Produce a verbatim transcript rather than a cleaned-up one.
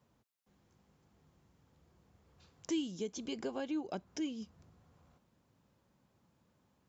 ты я тебе говорю а ты